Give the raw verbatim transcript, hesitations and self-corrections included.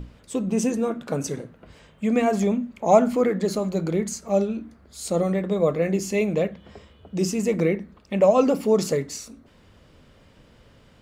So this is not considered. You may assume all four edges of the grids are surrounded by water, and is saying that this is a grid and all the four sides